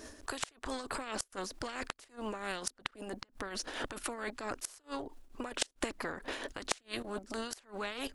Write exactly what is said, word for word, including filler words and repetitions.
Could she pull across those black two miles between the dippers before it got so much thicker that she would lose her way?